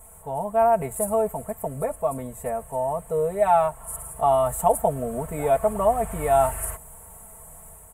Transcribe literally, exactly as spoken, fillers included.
có gara để xe hơi, phòng khách, phòng bếp và mình sẽ có tới uh, uh, sáu phòng ngủ. Thì uh, trong đó thì uh,